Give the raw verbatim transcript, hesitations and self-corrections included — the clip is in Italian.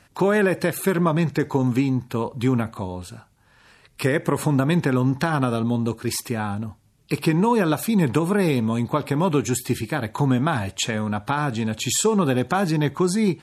Coelet è fermamente convinto di una cosa, che è profondamente lontana dal mondo cristiano e che noi alla fine dovremo in qualche modo giustificare come mai c'è una pagina, ci sono delle pagine così